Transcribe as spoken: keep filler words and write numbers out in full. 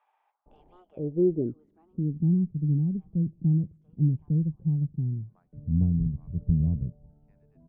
A vegan. He is running for the United States Senate in the state of California. My name is Tristan Roberts.